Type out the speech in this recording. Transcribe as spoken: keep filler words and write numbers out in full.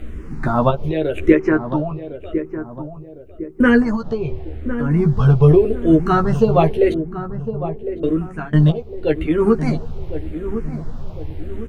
गावातल्या रस्त्याच्या दोन रस्त्याच्या दोन नाले होते आणि भडभडून ओकामेसे वाटले ओकामेसे वाटले करून चालणे कठीण होते कठीण होते